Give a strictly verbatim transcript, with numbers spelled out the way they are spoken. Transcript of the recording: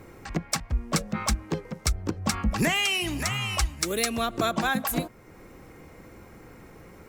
Name, name. Mure mwa papati.